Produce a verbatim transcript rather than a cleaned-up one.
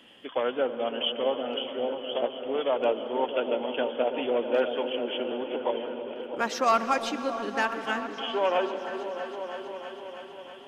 که خارج از دانشگاه دانشجوها ساعت دو بعد از ظهر تا زمانی که ساعت یازده صبح شروع شده بود تو پایان. و شعارها چی بود دقیقاً؟ شعارهای